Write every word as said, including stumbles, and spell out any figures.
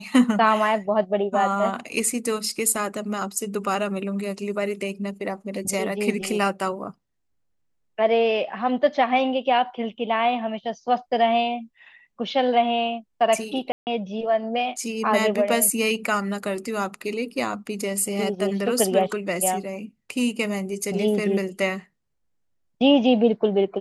काम आए, बहुत बड़ी बात है। हाँ, इसी जोश के साथ अब मैं आपसे दोबारा मिलूंगी, अगली बारी देखना फिर आप मेरा जी चेहरा जी जी। खिलखिलाता हुआ। अरे, हम तो चाहेंगे कि आप खिलखिलाएं, हमेशा स्वस्थ रहें, कुशल रहें, तरक्की जी करें जीवन में, जी, मैं आगे भी बढ़ें। बस यही कामना करती हूँ आपके लिए कि आप भी जैसे जी हैं जी, तंदुरुस्त शुक्रिया बिल्कुल वैसी शुक्रिया। रहे। ठीक है बहन जी, चलिए जी फिर जी। मिलते हैं। जी जी, बिल्कुल बिल्कुल।